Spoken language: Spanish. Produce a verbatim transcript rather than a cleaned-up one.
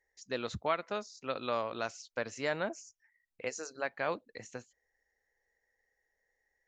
de los cuartos, lo- lo- las persianas, ese es blackout, estas